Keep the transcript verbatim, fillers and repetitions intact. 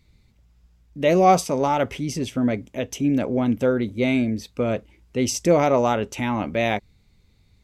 they lost a lot of pieces from a, a team that won thirty games, but they still had a lot of talent back.